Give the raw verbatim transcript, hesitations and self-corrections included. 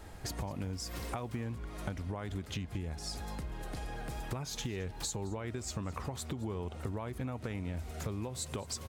its partners Albion and Ride with G P S. Last year saw riders from across the world arrive in Albania for Lost Dots